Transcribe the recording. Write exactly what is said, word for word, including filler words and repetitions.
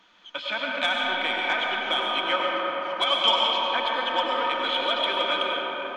A seventh astral gate has been found in Europe. Well done, experts wonder if the celestial event